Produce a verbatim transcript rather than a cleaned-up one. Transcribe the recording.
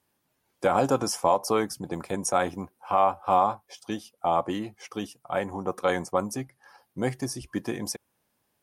Der Halter des Fahrzeugs mit dem Kennzeichen H H A B hundertdreiundzwanzig möchte sich bitte im